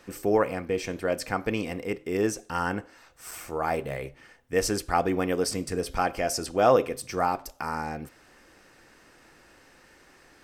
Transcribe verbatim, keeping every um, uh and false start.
for Ambition Threads Company, and it is on Friday. This is probably when you're listening to this podcast as well. It gets dropped on